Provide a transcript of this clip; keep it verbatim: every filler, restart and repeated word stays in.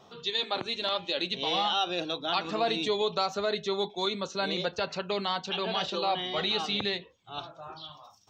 जिवें मर्जी जनाब दिहाड़ी च पावां अठ वारी चोवो दस वारी चोवो कोई मसला नहीं बच्चा छड्डो ना छड्डो माशाल्लाह बड़ी असील है।